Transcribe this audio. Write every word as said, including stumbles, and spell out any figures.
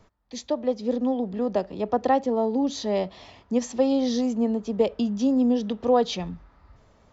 Ты что, блядь, вернул, ублюдок? Я потратила лучшее не в своей жизни на тебя. Иди, не между прочим.